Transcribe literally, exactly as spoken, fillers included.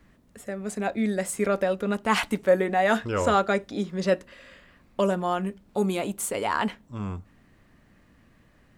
semmoisena ylle siroteltuna tähtipölynä ja Joo. saa kaikki ihmiset olemaan omia itsejään. Mm.